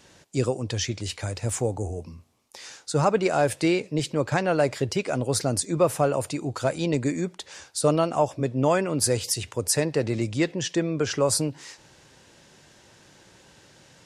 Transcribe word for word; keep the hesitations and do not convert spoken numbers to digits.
ihre Unterschiedlichkeit hervorgehoben. So habe die AfD nicht nur keinerlei Kritik an Russlands Überfall auf die Ukraine geübt, sondern auch mit neunundsechzig Prozent der Delegiertenstimmen beschlossen,